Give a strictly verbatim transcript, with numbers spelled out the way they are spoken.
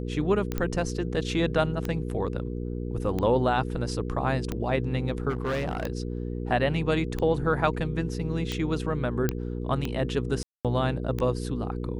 she would have protested that she had done nothing for them, with a low laugh and a surprised widening of her gray eyes, had anybody told her how convincingly she was remembered on the edge of the snow line above Sulaco.